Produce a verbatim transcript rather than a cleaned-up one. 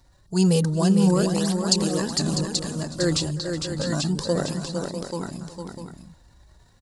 We made one we more thing to be left out, urgent, urgent, urgent, imploring, imploring, imploring, imploring.